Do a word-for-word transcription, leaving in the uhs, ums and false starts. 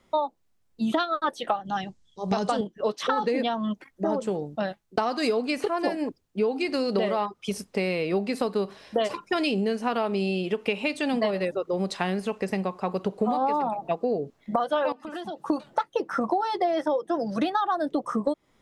어, 이상하지가 않아요. 아, 맞아. 약간 어, 어, 차 내, 그냥 타고 맞아. 네. 나도 여기 그쵸? 사는, 여기도 네, 너랑 비슷해. 여기서도 네, 차 편이 있는 사람이 이렇게 해주는 거에 네. 대해서 너무 자연스럽게 생각하고 더 고맙게 아, 생각하고 맞아요. 그냥 그래서 그 딱히 그거에 대해서 좀 우리나라는 또 그거